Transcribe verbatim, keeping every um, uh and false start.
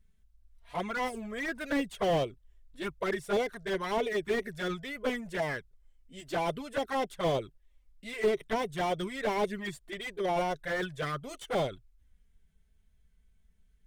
हमरा उम्मेद नहि छल जे परिसरक देवाल एतेक जल्दी बनि जायत। ई जादू जकाँ छल! ई एकटा जादुई राजमिस्त्री द्वारा कयल जादू छल।